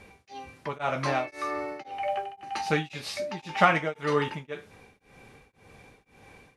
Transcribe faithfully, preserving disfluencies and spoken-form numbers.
without a mess. So you should, you should try to go through where you can get